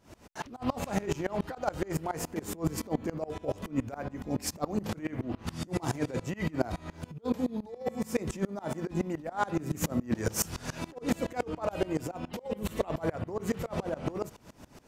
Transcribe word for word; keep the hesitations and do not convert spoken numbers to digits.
Na nossa região, cada vez mais pessoas estão tendo a oportunidade de conquistar um emprego e uma renda digna, dando um novo sentido na vida de milhares de famílias. Por isso, eu quero parabenizar todos os trabalhadores e trabalhadoras